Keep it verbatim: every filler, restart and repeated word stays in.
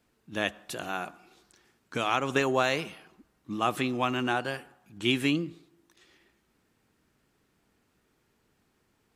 that uh, go out of their way, loving one another, giving.